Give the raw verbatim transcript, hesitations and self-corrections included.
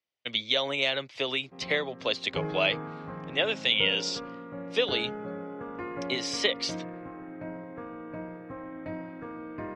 going to be yelling at them. Philly, terrible place to go play. And the other thing is, Philly is sixth